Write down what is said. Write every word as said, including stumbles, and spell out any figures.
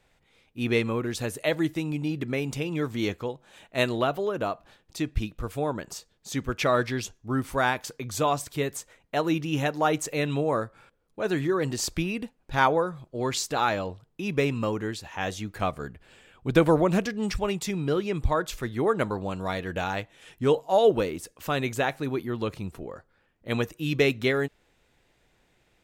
eBay Motors has everything you need to maintain your vehicle and level it up to peak performance. Superchargers, roof racks, exhaust kits, L E D headlights, and more. Whether you're into speed, power, or style, eBay Motors has you covered. With over one hundred twenty-two million parts for your number one ride or die, you'll always find exactly what you're looking for. And with eBay Guarantee,